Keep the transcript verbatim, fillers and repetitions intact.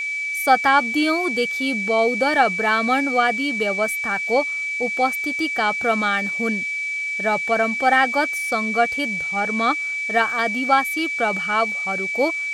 शताब्दीयौँदेखि बौद्ध र ब्राह्मणवादी व्यवस्थाको उपस्थितिका प्रमाण हुन्, र परम्परागत सङ्गठित धर्म र आदिवासी प्रभावहरूको